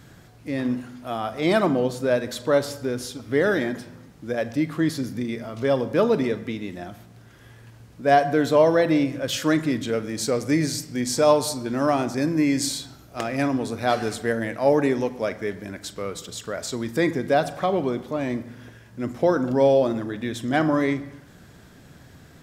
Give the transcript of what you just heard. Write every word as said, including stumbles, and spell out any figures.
In uh, animals that express this variant that decreases the availability of B D N F, that there's already a shrinkage of these cells. These, these cells, the neurons in these uh, animals that have this variant already look like they've been exposed to stress. So we think that that's probably playing an important role in the reduced memory,